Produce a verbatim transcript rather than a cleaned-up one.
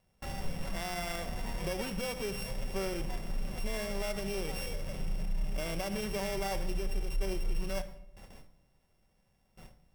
Uh, but we built this for ten, eleven years. And that means a whole lot when you get to the States, because you know,